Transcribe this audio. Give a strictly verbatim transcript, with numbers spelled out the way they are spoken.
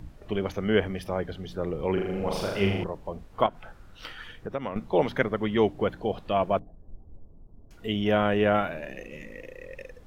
tuli vasta myöhemmistä aikaisemmista, oli muun muassa Euroopan Cup. Ja tämä on nyt kolmas kerta, kun joukkueet kohtaavat. Ja, ja